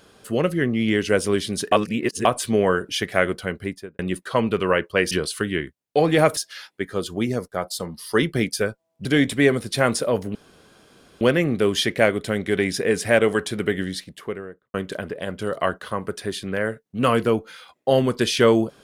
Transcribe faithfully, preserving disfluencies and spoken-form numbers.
If one of your New Year's resolutions is lots more Chicago Town pizza, then you've come to the right place just for you. All you have to, because we have got some free pizza to do to be in with a chance of winning those Chicago Town goodies is head over to the Big Reviewski Twitter account and enter our competition there. Now though, on with the show.